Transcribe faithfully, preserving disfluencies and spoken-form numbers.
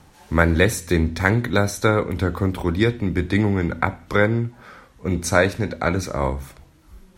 Man lässt den Tanklaster unter kontrollierten Bedingungen abbrennen und zeichnet alles auf.